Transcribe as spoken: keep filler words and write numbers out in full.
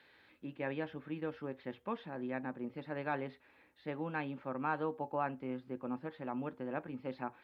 y que había sufrido su exesposa, Diana, princesa de Gales, según ha informado poco antes de conocerse la muerte de la princesa